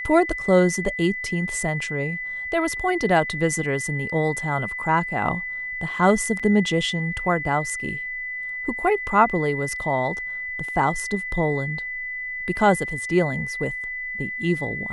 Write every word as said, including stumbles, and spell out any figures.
Toward the close of the eighteenth century, there was pointed out to visitors in the old town of Krakow the house of the magician Twardowski, who quite properly was called the Faust of Poland, because of his dealings with the evil one.